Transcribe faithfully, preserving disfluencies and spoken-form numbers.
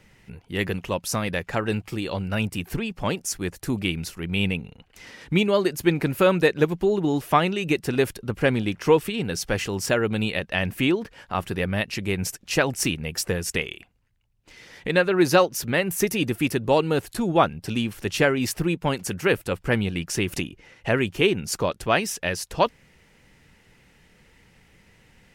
Jurgen Klopp's side are currently on ninety-three points with two games remaining. Meanwhile, it's been confirmed that Liverpool will finally get to lift the Premier League trophy in a special ceremony at Anfield after their match against Chelsea next Thursday. In other results, Man City defeated Bournemouth two one to leave the Cherries three points adrift of Premier League safety. Harry Kane scored twice as Tottenham